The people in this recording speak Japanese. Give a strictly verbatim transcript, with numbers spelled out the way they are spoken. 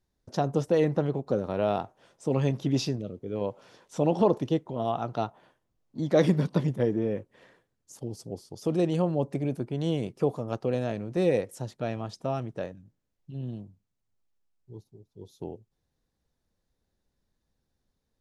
ちゃんとしたエンタメ国家だから、その辺厳しいんだろうけど、その頃って結構、あなんか、いい加減だったみたいで、そうそうそう。それで日本持ってくるときに許可が取れないので差し替えました、みたいな。うん。そうそうそうそう。